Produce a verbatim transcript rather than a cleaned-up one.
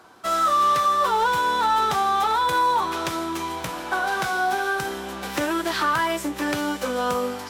Through the highs and through the lows,